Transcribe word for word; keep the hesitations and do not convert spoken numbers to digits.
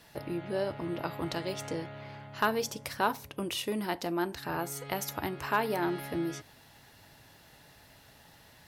übe und auch unterrichte, habe ich die Kraft und Schönheit der Mantras erst vor ein paar Jahren für mich